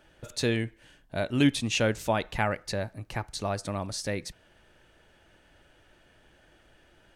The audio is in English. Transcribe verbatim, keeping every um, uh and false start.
Two, uh, Luton showed fight character and capitalised on our mistakes.